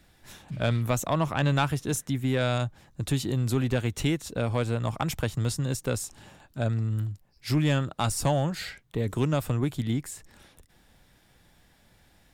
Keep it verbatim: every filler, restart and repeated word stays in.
Ähm, was auch noch eine Nachricht ist, die wir natürlich in Solidarität äh, heute noch ansprechen müssen, ist, dass ähm, Julian Assange, der Gründer von WikiLeaks,